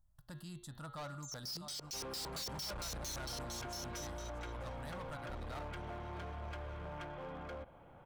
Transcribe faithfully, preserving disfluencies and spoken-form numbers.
భర్తకి చిత్రకారుడు కలిసి ఒక ప్రేమ ప్రకటనగా